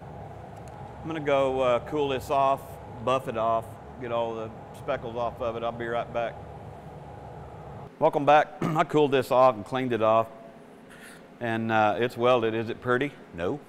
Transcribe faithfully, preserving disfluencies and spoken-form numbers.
I'm gonna go uh, cool this off, buff it off, get all the speckles off of it. I'll be right back. Welcome back. I cooled this off and cleaned it off, and uh, it's welded. Is it pretty? No.